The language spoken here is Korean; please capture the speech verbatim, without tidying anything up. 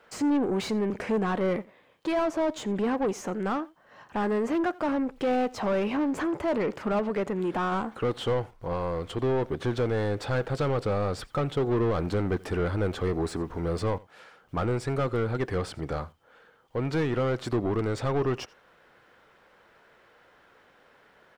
예수님 오시는 그 날을 깨어서 준비하고 있었나? 라는 생각과 함께 저의 현 상태를 돌아보게 됩니다. 그렇죠. 어, 저도 며칠 전에 차에 타자마자 습관적으로 안전벨트를 하는 저의 모습을 보면서 많은 생각을 하게 되었습니다. 언제 일어날지도 모르는 사고를 주...